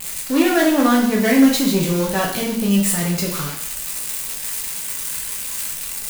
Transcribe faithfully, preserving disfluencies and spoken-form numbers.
We are running along here very much as usual without anything exciting to report.